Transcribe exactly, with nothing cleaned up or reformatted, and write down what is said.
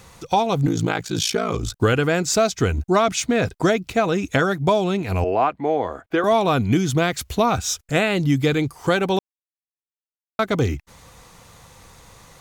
all of Newsmax's shows, Greta Van Susteren, Rob Schmidt, Greg Kelly, Eric Bowling, and a lot more. They're all on Newsmax Plus, and you get incredible Huckabee.